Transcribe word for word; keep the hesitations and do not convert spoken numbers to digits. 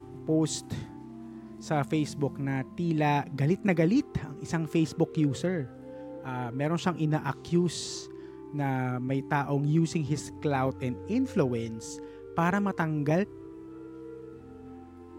post sa Facebook na tila galit na galit ang isang Facebook user. Uh, meron siyang ina-accuse na may taong using his clout and influence para matanggal